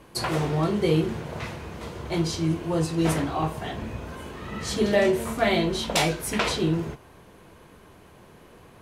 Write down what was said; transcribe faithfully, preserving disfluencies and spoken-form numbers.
School one day, and she was raised an orphan. She learned French by teaching